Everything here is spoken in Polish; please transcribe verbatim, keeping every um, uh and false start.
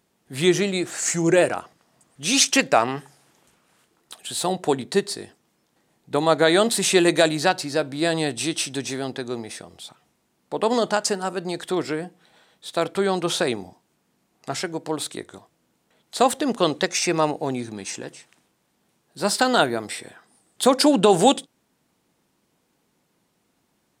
wierzyli w Führera. Dziś czytam, że są politycy domagający się legalizacji zabijania dzieci do dziewiątego miesiąca. Podobno tacy nawet niektórzy startują do Sejmu, naszego polskiego. Co w tym kontekście mam o nich myśleć? Zastanawiam się, co czuł dowódca